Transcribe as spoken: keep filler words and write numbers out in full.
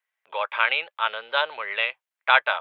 गोठाणीन आनंदान म्हणलें, टाटा.